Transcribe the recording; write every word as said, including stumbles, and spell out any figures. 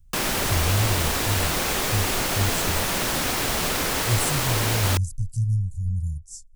beginning comrades.